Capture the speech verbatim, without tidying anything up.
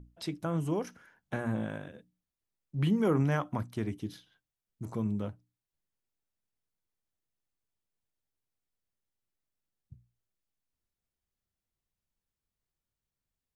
Gerçekten zor. Ee, bilmiyorum ne yapmak gerekir bu konuda.